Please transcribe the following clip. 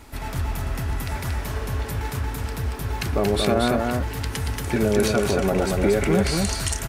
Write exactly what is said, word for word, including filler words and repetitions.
Vamos, Vamos a, a finalizar a formar las piernas. piernas.